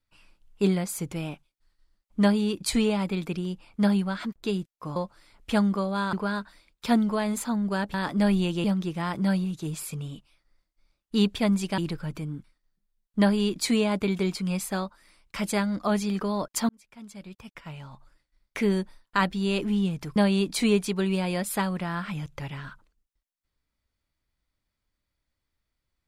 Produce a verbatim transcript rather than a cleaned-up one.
일러스되 너희 주의 아들들이 너희와 함께 있고 병거와 견고한 성과 너희에게 병기가 너희에게 있으니 이 편지가 이르거든 너희 주의 아들들 중에서 가장 어질고 정직한 자를 택하여 그 아비의 위에 두고 너희 주의 집을 위하여 싸우라 하였더라.